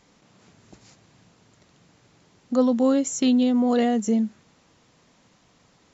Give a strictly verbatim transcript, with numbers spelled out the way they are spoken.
голубое синее море один